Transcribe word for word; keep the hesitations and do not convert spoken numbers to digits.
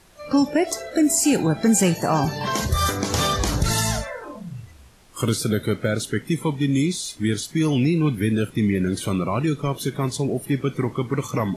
pulpit punt co punt za. Christelike perspektief op die nuus weerspieël nie noodwendig die menings van Radio Kaapse Kansel of die betrokke program